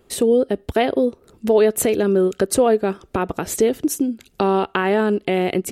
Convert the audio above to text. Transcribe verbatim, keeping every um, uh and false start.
episode af Brevet, hvor jeg taler med retoriker Barbara Steffensen og ejeren af